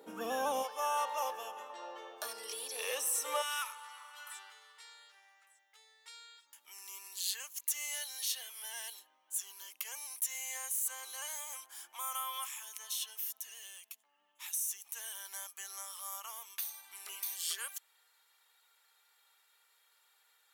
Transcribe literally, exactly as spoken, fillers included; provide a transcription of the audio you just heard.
بابا بابا اسمع منين جبتي الجمال زينك انت يا سلام مرة واحدة شفتك حسيت انا بالغرام منين جبت